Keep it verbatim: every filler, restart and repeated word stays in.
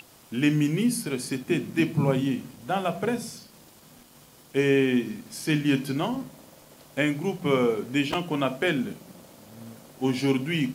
les ministres s'étaient déployés dans la presse et ces lieutenants, un groupe de gens qu'on appelle aujourd'hui